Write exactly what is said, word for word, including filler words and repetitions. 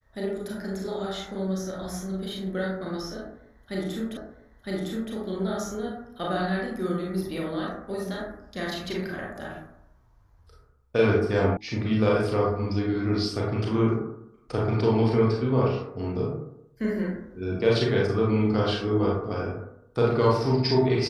Hani bu takıntılı aşık olması, aslında peşini bırakmaması, hani Türk hani Türk toplumunda aslında haberlerde gördüğümüz bir olay. O yüzden gerçekçi bir karakter. Evet yani çünkü illa etrafımızda görüyoruz. Takıntılı takıntı olma fenotipi var onda. Hı hı. Ee, Gerçek hayatta da bunun karşılığı var bayağı. Tabii Gafur çok